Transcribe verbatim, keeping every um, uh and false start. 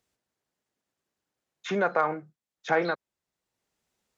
Chinatown, Chinatown.